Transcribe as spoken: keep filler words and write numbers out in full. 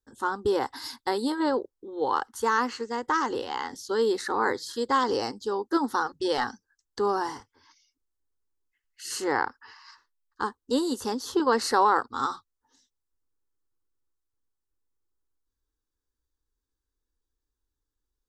方便。呃，因为我家是在大连，所以首尔去大连就更方便。对，是啊，您以前去过首尔吗？